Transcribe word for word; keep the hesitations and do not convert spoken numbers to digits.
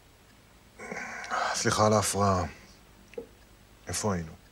סליחה על ההפרעה. איפה היינו?